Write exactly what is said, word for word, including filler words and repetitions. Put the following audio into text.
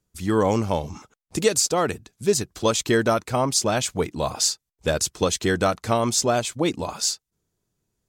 of your own home. To get started, visit plushcare.com slash weight loss. That's plushcare.com slash weight loss.